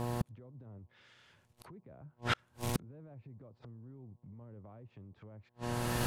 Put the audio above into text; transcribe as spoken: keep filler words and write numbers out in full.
job done quicker, they've actually got some real motivation to actually